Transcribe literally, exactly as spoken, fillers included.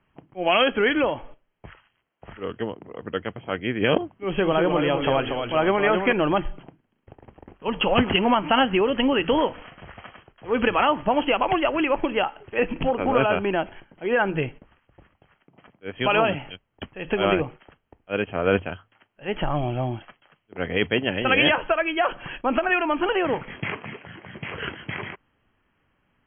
¿O van a destruirlo? ¿Pero qué, pero qué ha pasado aquí, tío? No sé, con la que hemos liado, chaval. Con la que hemos liado es que es normal. Oh, chaval, tengo manzanas de oro, tengo de todo. Voy preparado. Vamos ya, vamos ya, Willy, vamos ya. Es por culo las minas. Aquí delante. Vale, vale. Estoy vale, contigo. Vale. A la derecha, a la derecha. A la derecha, vamos, vamos. Pero que hay peña ahí. Están aquí ¿eh? ya, están aquí ya. Manzana de oro, manzana de oro.